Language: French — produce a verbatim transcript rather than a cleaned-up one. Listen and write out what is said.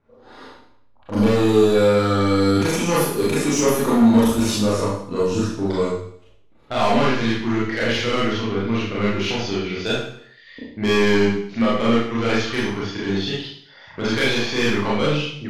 Mais euh, qu'est-ce que tu as fait, qu'est-ce que tu as fait comme montre destination? Genre juste pour... Euh... Alors moi j'ai fait du coup le cash pas mal de choses, honnêtement j'ai pas mal de chance, je sais. Mais ça m'a pas mal ouvert l'esprit, donc c'était bénéfique. Mais en tout cas j'ai fait le Cambodge, du